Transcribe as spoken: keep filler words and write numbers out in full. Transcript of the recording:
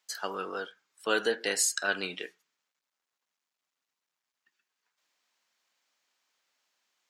However, further tests are needed.